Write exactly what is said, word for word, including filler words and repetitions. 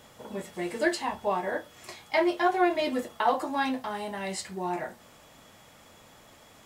with regular tap water, and the other I made with alkaline ionized water.